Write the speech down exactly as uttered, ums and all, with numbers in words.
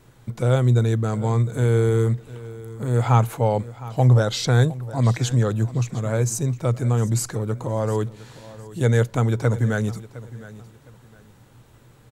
De minden évben van ö, ö, hárfa hangverseny, annak is mi adjuk most már a helyszínt, tehát én nagyon büszke vagyok arra, hogy ilyen értem, hogy a tegnapi megnyitott